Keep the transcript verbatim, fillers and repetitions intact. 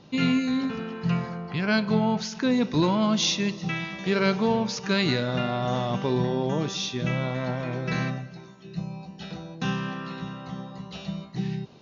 Пироговская площадь, Пироговская площадь.